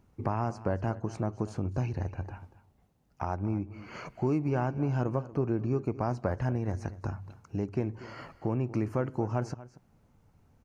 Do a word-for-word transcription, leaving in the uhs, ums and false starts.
پاس بیٹھا کچھ نہ کچھ سنتا ہی رہتا تھا۔ آدمی کوئی بھی آدمی ہر وقت تو ریڈیو کے پاس بیٹھا نہیں رہ سکتا، لیکن کونی کلیفرڈ کو ہر